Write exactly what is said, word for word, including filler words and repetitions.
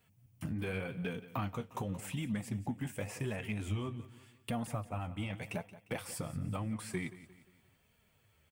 de, de, en cas de conflit, ben c'est beaucoup plus facile à résoudre quand on s'entend bien avec la personne. Donc, c'est